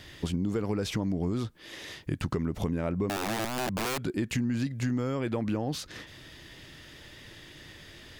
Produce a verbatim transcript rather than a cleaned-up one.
dans une nouvelle relation amoureuse. Et tout comme le premier album, Blood est une musique d'humeur et d'ambiance.